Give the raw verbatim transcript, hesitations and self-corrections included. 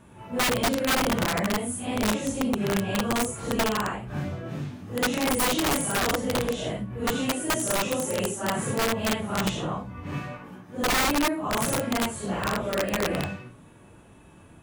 with integrated environments and interesting viewing angles to the eye. The transition is subtle to the kitchen, which makes the social space flexible and functional. The living room also connects to the outdoor area,